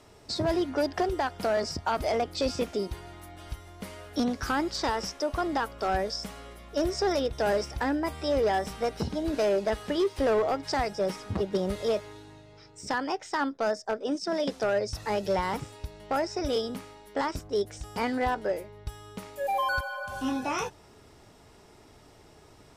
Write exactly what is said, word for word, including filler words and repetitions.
usually good conductors of electricity. In contrast to conductors, insulators are materials that hinder the free flow of charges within it. Some examples of insulators are glass, porcelain, plastics, and rubber. And that